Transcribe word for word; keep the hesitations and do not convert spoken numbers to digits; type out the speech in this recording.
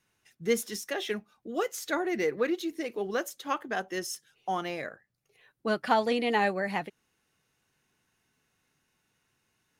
this discussion. What started it? What did you think? Well, let's talk about this on air. Well, Colleen and I were having